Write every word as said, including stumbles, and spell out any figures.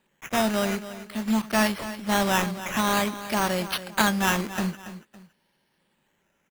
Fel oedd cefnogaeth fel yn cae, garej, angen yn